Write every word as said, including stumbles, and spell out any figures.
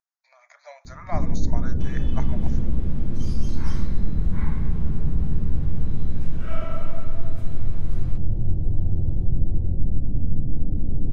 جبنه موتزاريلا على نص معلقه ايه لحمه مفرومه.